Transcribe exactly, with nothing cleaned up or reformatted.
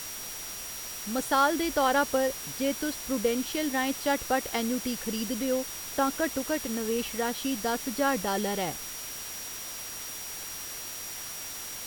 मसाल दे तौरा पर, जे तुस प्रूडेंशियल राहें झटपट एन्युटी खरीददे ओ, तां घट्टोघट्ट नवेश राशि दस ज्हार डालर ऐ।